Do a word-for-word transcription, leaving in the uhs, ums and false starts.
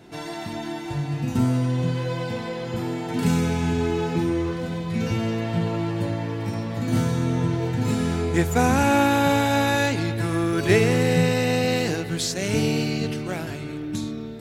If I could ever say it right,